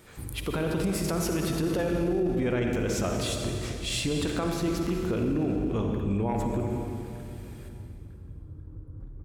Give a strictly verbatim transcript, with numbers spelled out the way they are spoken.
și pe care tot insistam să le citesc, dar el nu era interesat, știi? Și eu încercam să-i explic că nu, nu am făcut